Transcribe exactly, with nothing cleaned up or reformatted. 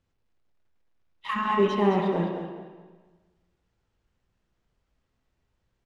ใช่ใช่ค่ะ